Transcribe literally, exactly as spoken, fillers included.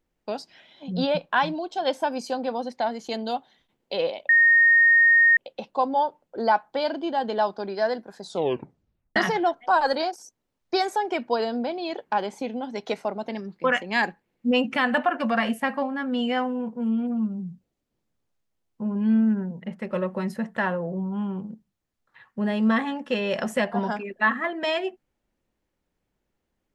Y hay mucha de esa visión que vos estabas diciendo, eh, es como la pérdida de la autoridad del profesor. Entonces los padres piensan que pueden venir a decirnos de qué forma tenemos que por, enseñar. Me encanta porque por ahí sacó una amiga un, un, un este, colocó en su estado un, una imagen que, o sea, como Ajá. que vas al médico